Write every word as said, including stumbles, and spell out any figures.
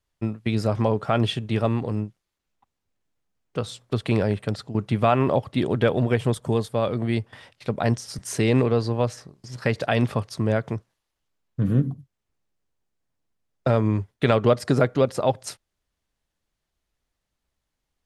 wie gesagt, marokkanische Dirham und das, das ging eigentlich ganz gut. Die waren auch, die, der Umrechnungskurs war irgendwie, ich glaube, eins zu zehn oder sowas. Das ist recht einfach zu merken. Mhm. Ähm, genau, du hattest gesagt, du hattest auch